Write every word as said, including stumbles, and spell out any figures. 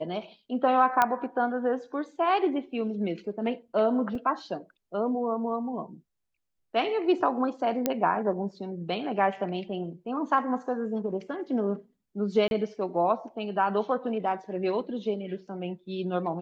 né? Então eu acabo optando, às vezes, por séries e filmes mesmo, que eu também amo de paixão. Amo, amo, amo, amo. Tenho visto algumas séries legais, alguns filmes bem legais também. Tem, tem lançado umas coisas interessantes no, nos gêneros que eu gosto. Tenho dado oportunidades para ver outros gêneros também que normalmente